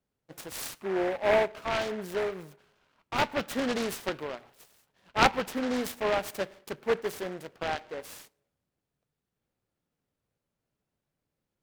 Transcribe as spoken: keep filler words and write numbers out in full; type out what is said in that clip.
to school, all kinds of opportunities for growth, opportunities for us to, to put this into practice.